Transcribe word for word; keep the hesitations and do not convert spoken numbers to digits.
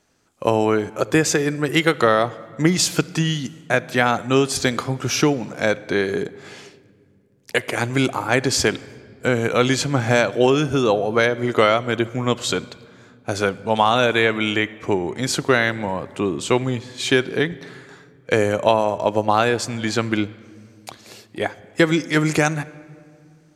Og, øh, og det er så endt med ikke at gøre. Mest fordi, at jeg nåede til den konklusion, at øh, jeg gerne ville eje det selv. Øh, og ligesom at have rådighed over, hvad jeg ville gøre med det hundrede procent. Altså, hvor meget af det, jeg ville lægge på Instagram og du ved, somi shit, ikke? Øh, og, og hvor meget jeg sådan ligesom ville... Ja, jeg vil, jeg vil gerne